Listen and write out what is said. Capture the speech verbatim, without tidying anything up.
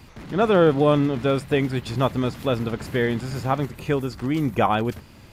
Another one of those things which is not the most pleasant of experiences is having to kill this green guy with